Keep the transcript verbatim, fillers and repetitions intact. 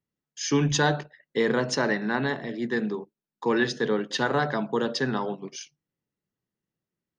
Zuntzak erratzaren lana egiten du, kolesterol txarra kanporatzen lagunduz.